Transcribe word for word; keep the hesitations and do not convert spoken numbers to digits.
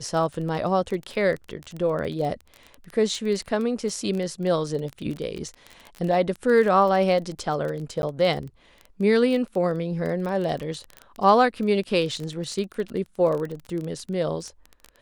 myself and my altered character to Dora yet, because she was coming to see Miss Mills in a few days, and I deferred all I had to tell her until then, merely informing her in my letters. All our communications were secretly forwarded through Miss Mills,